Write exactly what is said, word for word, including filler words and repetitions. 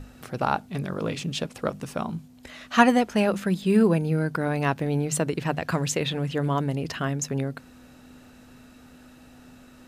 for that in their relationship throughout the film. How did that play out for you when you were growing up? I mean, you said that you've had that conversation with your mom many times when you were